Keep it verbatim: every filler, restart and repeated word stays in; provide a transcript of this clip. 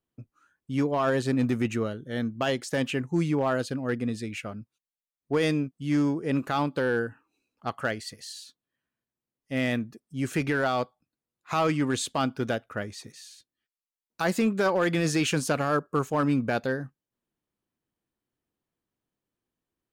you are as an individual, and by extension, who you are as an organization when you encounter a crisis and you figure out how you respond to that crisis. I think the organizations that are performing better